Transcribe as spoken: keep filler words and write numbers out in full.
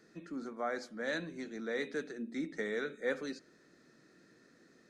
To the wise man he related in detail everything